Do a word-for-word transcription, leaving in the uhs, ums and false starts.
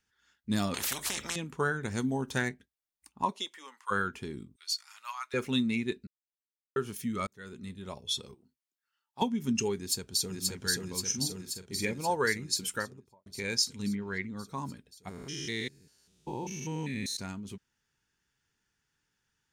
Now, if you'll keep me in prayer to have more tact, I'll keep you in prayer too, because I know I definitely need it. There's a few out there that need it also. I hope you've enjoyed this episode. This episode, this episode, this episode. If you haven't already, subscribe to the podcast and leave me a rating or a comment. I appreciate it. Next time.